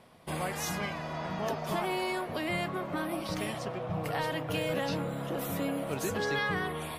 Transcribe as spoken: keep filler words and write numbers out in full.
Right swing and well timed. Stance a bit more. Gotta get out of it. But it's interesting.